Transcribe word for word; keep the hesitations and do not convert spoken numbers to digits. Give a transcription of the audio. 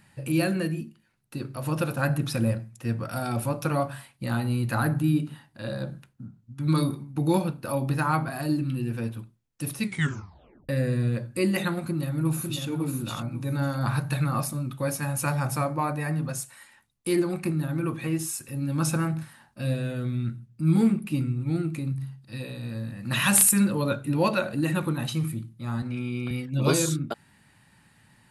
ايالنا دي تبقى فترة تعدي بسلام، تبقى فترة يعني تعدي آه، بم- بجهد او بتعب اقل من اللي فاتوا. تفتكر آه، ايه اللي احنا ممكن نعمله في الشغل عندنا؟ حتى احنا اصلا كويس، احنا سهل هنساعد بعض يعني، بس ايه اللي ممكن نعمله بحيث ان مثلا آم، ممكن ممكن آه، نحسن الوضع الوضع اللي احنا كنا عايشين فيه، يعني بص، نغير.